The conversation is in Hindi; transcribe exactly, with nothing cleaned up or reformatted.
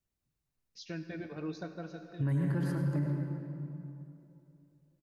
स्टंट पे भी भरोसा कर सकते हो? नहीं कर सकते।